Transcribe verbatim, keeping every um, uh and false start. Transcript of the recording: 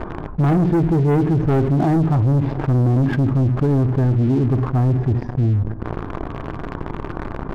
Manche Geräte sollten einfach nicht von Menschen konstruiert werden, die über dreißig sind.